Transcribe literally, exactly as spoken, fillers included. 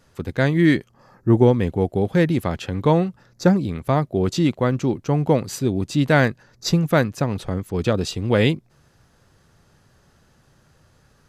府的干预。如果美国国会立法成功，将引发国际关注中共肆无忌惮侵犯藏传佛教的行为。